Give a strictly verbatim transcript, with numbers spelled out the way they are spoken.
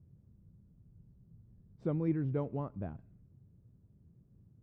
Some leaders don't want that.